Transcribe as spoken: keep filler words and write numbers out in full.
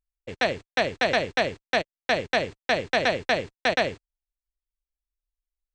hey, hey, hey, hey, hey, hey, hey, hey, hey, hey, hey.